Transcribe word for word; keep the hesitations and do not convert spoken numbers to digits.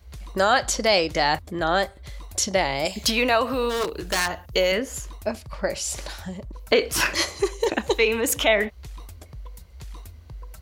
Not today, Death. Not today. Do you know who that is? Of course not. It's a famous character.